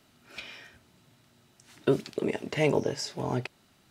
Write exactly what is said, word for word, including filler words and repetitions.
Ooh, let me untangle this while I